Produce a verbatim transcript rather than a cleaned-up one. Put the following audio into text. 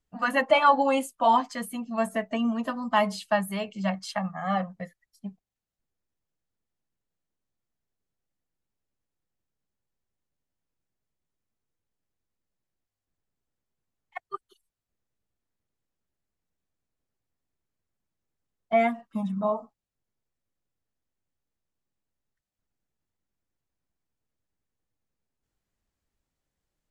Você tem algum esporte assim que você tem muita vontade de fazer, que já te chamaram, coisa do tipo? É, handball.